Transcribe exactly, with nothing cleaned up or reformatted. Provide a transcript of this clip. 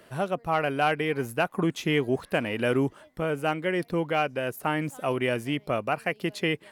هغه په اړه لا ډېر زده کړو چې غوښتنه لرو په ځانګړې توګه د ساينس او ریاضي په برخه کې چې